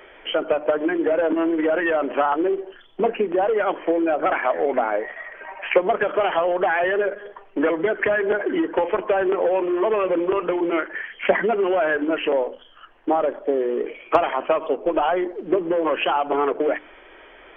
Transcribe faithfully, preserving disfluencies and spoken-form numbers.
shanta taagnan gaaraan gaariga aan raacnay markii gaariga aan fuulnay qaraxa uu dhacay isla marka qaraxa uu dhacayna galbeedkayna iyo koonfurtayna oo labadaba noo dhowna saxmadna waa ahayd meesha maaragtay qaraxa saas ku dhacay dad badan oo shacab ahna ku wax